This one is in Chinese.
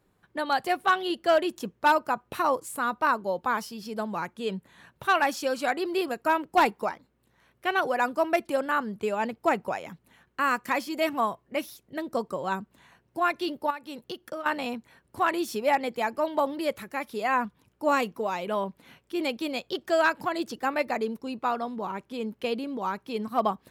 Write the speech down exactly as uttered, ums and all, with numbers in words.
那么这放逸膏你一包甲泡三百五百 C C 拢无要紧，泡来烧烧啉啉，会感怪怪。敢若有人讲要着哪毋着，安尼怪怪啊！啊，开始咧吼咧软糊糊啊，赶紧赶紧，一个安尼，看你是要安尼，定讲蒙你的头壳起啊，怪怪咯。紧诶紧诶，一个啊，看你一工要甲啉几包拢无要紧，加啉无要紧，好无？